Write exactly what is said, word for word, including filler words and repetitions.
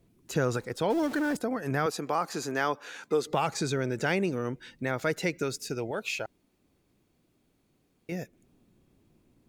Taylor's like, it's all organized, don't worry. And now it's in boxes, and now those boxes are in the dining room. Now, if I take those to the workshop, yeah.